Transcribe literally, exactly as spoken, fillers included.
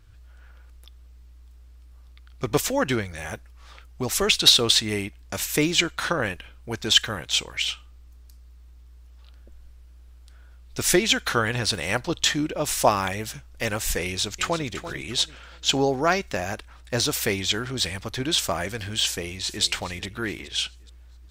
But before doing that, we'll first associate a phasor current with this current source. The phasor current has an amplitude of five and a phase of twenty degrees, so we'll write that as a phasor whose amplitude is five and whose phase is twenty degrees.